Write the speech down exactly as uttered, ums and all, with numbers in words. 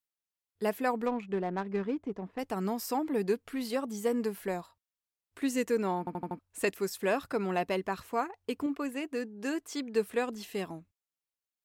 La fleur blanche de la marguerite est en fait un ensemble de plusieurs dizaines de fleurs. Plus étonnant, cette fausse fleur, comme on l'appelle parfois, est composée de deux types de fleurs différents.